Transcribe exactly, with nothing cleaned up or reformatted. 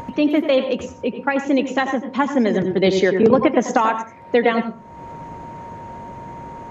I think that they've ex priced in excessive pessimism for this year. If you look at the stocks, they're down